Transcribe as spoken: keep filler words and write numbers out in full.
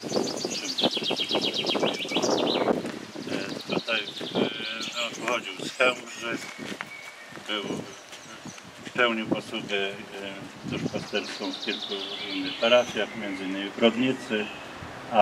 Tutaj on pochodził z Chełmży, był, pełnił posługę duszpasterską w kilku innych parafiach, między innymi w Brodnicy.